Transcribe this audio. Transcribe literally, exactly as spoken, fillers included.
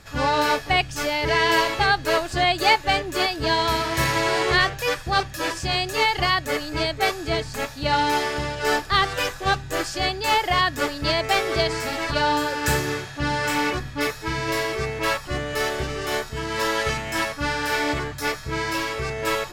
Chłopek się radował, że je będzie jadł, a ty, chłopu, się nie raduj, nie będziesz ich jadł. A ty, chłopu, się nie raduj, nie będziesz ich jadł.